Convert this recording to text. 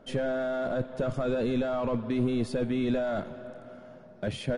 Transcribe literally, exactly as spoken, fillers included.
شاء اتخذ إلى ربه سبيلا. أشهد